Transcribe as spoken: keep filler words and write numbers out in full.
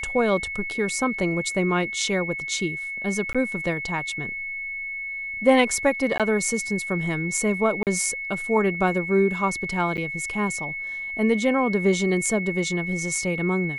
toil to procure something which they might share with the chief, as a proof of their attachment. Then expected other assistance from him, save what was afforded by the rude hospitality of his castle, and the general division and subdivision of his estate among them.